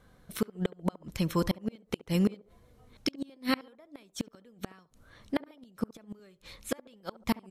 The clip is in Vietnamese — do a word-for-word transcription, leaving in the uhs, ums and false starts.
phường Đồng Bẩm, thành phố Thái Nguyên, tỉnh Thái Nguyên. Tuy nhiên, hai lô đất này chưa có đường vào. Năm hai nghìn không trăm mười, gia đình ông Thành